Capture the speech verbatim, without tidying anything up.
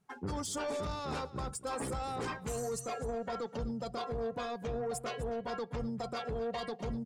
Du show Pakstasa, wo ist da Ober, du Kunda da Ober, wo ist da Ober, du Kunda da Ober, du Kunda.